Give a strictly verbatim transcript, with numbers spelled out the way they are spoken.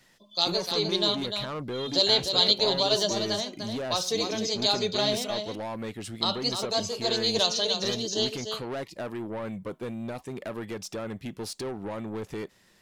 कागज के बिना जले पानी के उबाला जा सकता है? पाश्चुरीकरण से क्या अभिप्राय है? आप किस प्रकार से करेंगे कि रासायनिक दृष्टि से? We can correct everyone, but then nothing ever gets done and people still run with it.